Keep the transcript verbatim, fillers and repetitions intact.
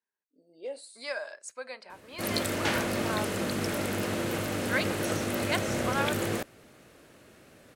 Yes. Yes, we're going to have music, we're going to have drinks, I guess, on our